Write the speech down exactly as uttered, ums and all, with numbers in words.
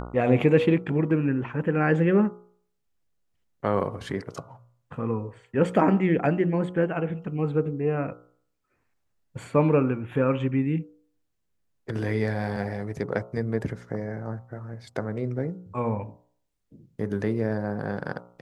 يعني كده اشيل الكيبورد من الحاجات اللي انا عايز اجيبها. اه شيله طبعا. خلاص يا اسطى، عندي عندي الماوس باد. عارف انت الماوس باد اللي هي السمرة اللي فيها ار جي بي دي؟ اللي هي بتبقى اتنين متر في تمانين باين. اه. اللي هي